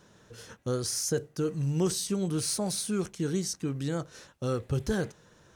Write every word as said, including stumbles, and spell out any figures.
euh, cette motion de censure qui risque bien, euh, peut-être,